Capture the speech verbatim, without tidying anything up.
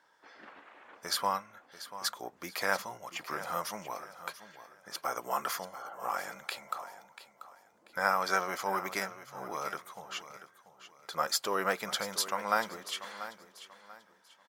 This one is called Be Careful What You Bring Home From Work. It's by the wonderful Ryan Kincole. Now, as ever before we begin, a word of caution. Tonight's story may contain strong language.